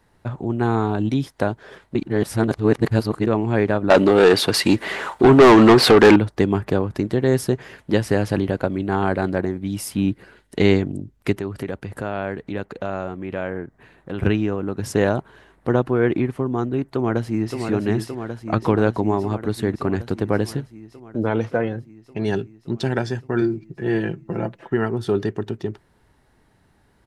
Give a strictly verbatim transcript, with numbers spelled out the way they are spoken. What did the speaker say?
una lista de interesantes sobre este caso que vamos a ir hablando de eso así uno a uno sobre los temas que a vos te interese, ya sea salir a caminar, andar en bici, em, que te guste ir a pescar, ir a, a mirar el río, lo que sea, para poder ir formando y tomar así decisiones acorde a cómo vamos a proceder con esto, ¿te parece? Dale, está bien. Genial. Muchas gracias por, el, eh, por la primera consulta y por tu tiempo.